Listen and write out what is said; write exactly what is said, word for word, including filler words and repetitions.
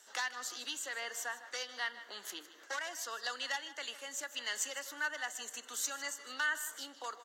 y viceversa tengan un fin. Por eso, la Unidad de Inteligencia Financiera es una de las instituciones más importantes